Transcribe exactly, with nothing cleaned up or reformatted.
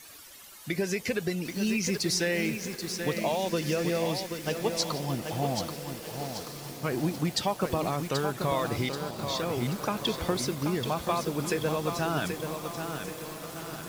Because it could have been because easy to, been say, easy to say with all the yo-yos, the like, yo what's going like, on? What's going on? Right, we, we talk about our we third card here. Show, you got to persevere. My father would say that all the time.